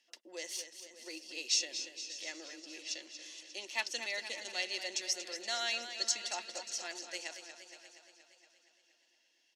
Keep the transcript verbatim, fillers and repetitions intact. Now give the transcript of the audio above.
with radiation, gamma radiation. In Captain America and the Mighty Avengers number nine, the two talk about the time that they have